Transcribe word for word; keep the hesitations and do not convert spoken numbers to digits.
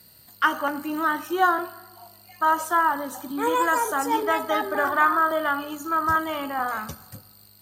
A continuación, pasa a describir las salidas del programa de la misma manera.